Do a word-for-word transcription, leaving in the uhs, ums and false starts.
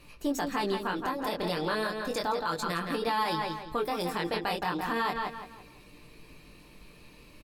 ทีมสาวไทยมีความตั้งใจเป็นอย่างมากที่จะต้องเอาชนะให้ได้ผลการแข่งขันเป็นไปตามคาด